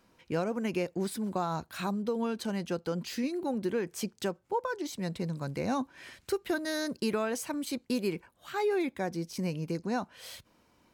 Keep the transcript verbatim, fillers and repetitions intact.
여러분에게 웃음과 감동을 전해줬던 주인공들을 직접 뽑아주시면 되는 건데요. 투표는 일월 삼십일일 화요일까지 진행이 되고요.